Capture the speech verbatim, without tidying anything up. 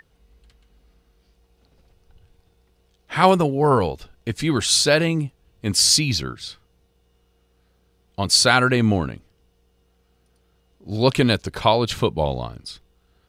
How in the world, if you were sitting in Caesars on Saturday morning, looking at the college football lines,